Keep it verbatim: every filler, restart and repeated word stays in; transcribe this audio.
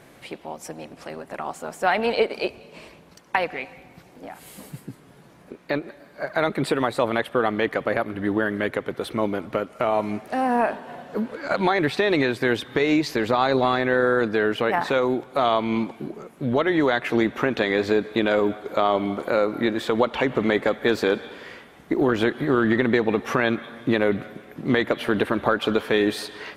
people to maybe play with it also. So I mean, it, it, I agree, yeah. And I don't consider myself an expert on makeup. I happen to be wearing makeup at this moment, but um, uh, my understanding is there's base, there's eyeliner, there's like, yeah. so um, what are you actually printing? Is it, you know, um, uh, you know, so what type of makeup is it? Or is it, or you're going to be able to print, you know, makeups for different parts of the face?